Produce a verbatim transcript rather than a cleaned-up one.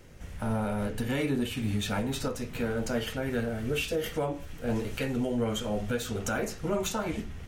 Uh, de reden dat jullie hier zijn is dat ik uh, een tijdje geleden uh, Josje tegenkwam. En ik ken de Monroe's al best wel een tijd. Hoe lang bestaan jullie?